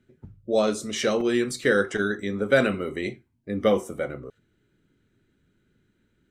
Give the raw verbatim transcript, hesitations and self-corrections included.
was Michelle Williams' character in the Venom movie, in both the Venom movies.